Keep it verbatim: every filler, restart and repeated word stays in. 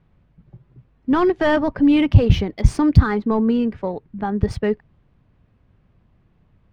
Non-verbal communication is sometimes more meaningful than the spoken.